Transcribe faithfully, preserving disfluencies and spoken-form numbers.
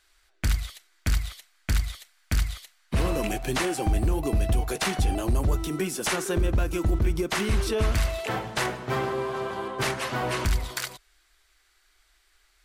Umependeza, umenoga, umetoka chicha na unawakimbiza, sasa imebaki kupiga picha.